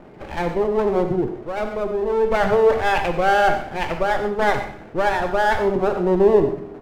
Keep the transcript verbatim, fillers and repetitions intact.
عدو الوجود، وأن ذنوبه أعضاء أعضاء الله وأعضاء المؤمنين